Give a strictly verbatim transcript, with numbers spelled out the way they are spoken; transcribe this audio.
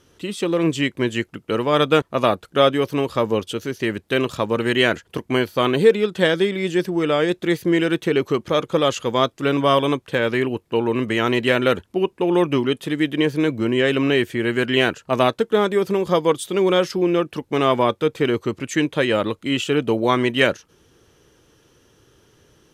Tişalaryň jekmejeklikleri barada Azatlyk radiosynyň habarçysy Sebitden habar berýär. Türkmenistan her ýyl täze ýyl gejesi vilayet resmileri teleköpri arkaly Aşgabat bilen baglanyp täze ýyl gutlagylaryny beýan edýärler. Bu gutlagylar döwlet telewizionyny güni ýaýlymyna efire berilýär. Azatlyk radiosynyň habarçysyna görä şu günler Türkmenabadda teleköpri üçin taýýarlyk işleri dowam edýär.